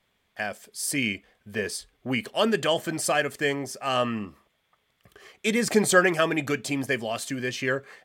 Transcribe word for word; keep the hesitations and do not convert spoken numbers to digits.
F C this week. On the Dolphins side of things, um, it is concerning how many good teams they've lost to this year.